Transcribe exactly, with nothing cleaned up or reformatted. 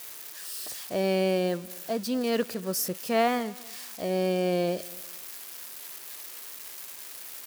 É, é dinheiro que você quer? É,